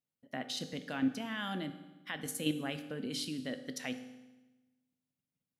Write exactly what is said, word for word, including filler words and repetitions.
that ship had gone down and had the same lifeboat issue that the Titanic